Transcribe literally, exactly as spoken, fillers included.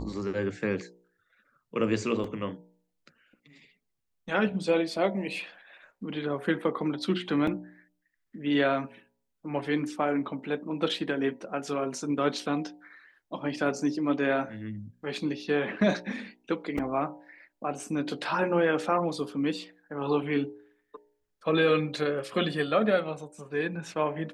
so sehr gefällt. Oder wie hast du das aufgenommen? Ja, ich muss ehrlich sagen, ich würde da auf jeden Fall komplett zustimmen. Wir haben auf jeden Fall einen kompletten Unterschied erlebt, also als in Deutschland. Auch wenn ich da jetzt nicht immer der Mhm. wöchentliche Clubgänger war, war das eine total neue Erfahrung so für mich. Einfach so viel tolle und äh, fröhliche Leute einfach so zu sehen. Das war auf jeden